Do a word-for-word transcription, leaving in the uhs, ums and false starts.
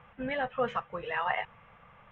มันไม่รับโทรศัพท์กูอีกแล้วอะแอม